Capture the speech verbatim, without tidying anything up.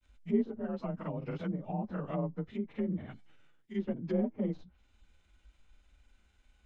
He's a parapsychologist and the author of The Peking Man. He spent decades